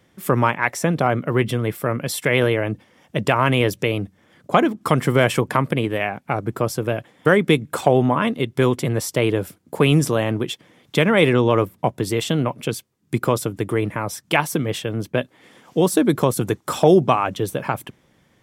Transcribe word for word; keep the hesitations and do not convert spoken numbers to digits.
from my accent, I'm originally from Australia, and Adani has been quite a controversial company there uh, because of a very big coal mine it built in the state of Queensland, which generated a lot of opposition, not just because of the greenhouse gas emissions, but also because of the coal barges that have to